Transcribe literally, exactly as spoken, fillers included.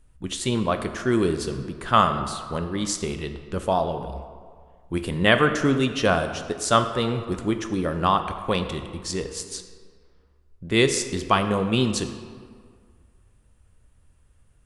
which seemed like a truism, becomes, when restated, the following. We can never truly judge that something with which we are not acquainted exists. This is by no means a